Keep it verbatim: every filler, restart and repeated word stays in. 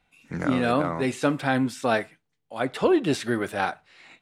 No, you know, they, they sometimes like, oh, I totally disagree with that.